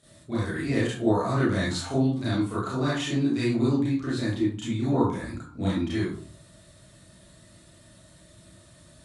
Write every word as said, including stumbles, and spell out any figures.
Whether it or other banks hold them for collection, they will be presented to your bank when due.